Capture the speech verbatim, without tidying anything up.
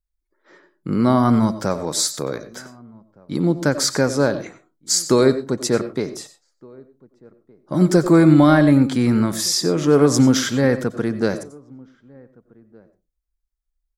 Но оно того стоит. Ему так сказали. Стоит потерпеть. Он такой маленький, но все же размышляет о предательстве.